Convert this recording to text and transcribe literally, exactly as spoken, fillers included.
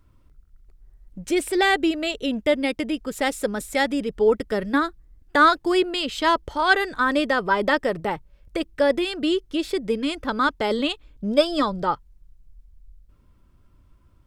जिसलै बी में इंटरनैट्ट दी कुसै समस्या दी रिपोर्ट करनां तां कोई म्हेशा फौरन औने दा वायदा करदा ऐ ते कदें बी किश दिनें थमां पैह्लें नेईं औंदा।